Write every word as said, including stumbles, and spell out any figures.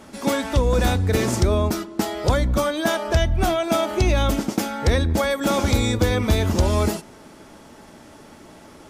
Cultura creció, hoy con la tecnología el pueblo vive mejor.